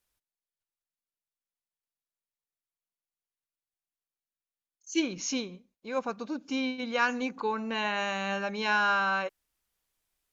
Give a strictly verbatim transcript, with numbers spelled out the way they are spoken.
Sì, sì, io ho fatto tutti gli anni con eh, la mia